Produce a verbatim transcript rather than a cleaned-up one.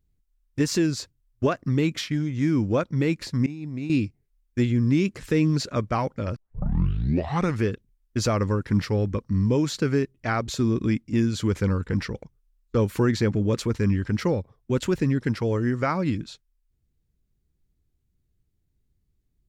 This is what makes you you, what makes me me, the unique things about us. A lot of it is out of our control, but most of it absolutely is within our control. So, for example, what's within your control? What's within your control are your values.